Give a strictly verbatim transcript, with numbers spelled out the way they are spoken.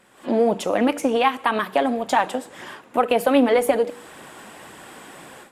mucho. Él me exigía hasta más que a los muchachos, porque eso mismo, él decía, tú